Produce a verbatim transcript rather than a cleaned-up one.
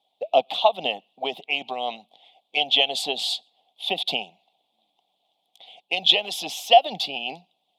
a covenant with Abram in Genesis fifteen. In Genesis seventeen,